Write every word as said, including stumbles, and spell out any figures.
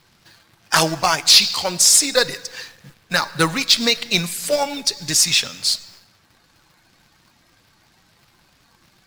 I will buy it. She considered it. Now, the rich make informed decisions.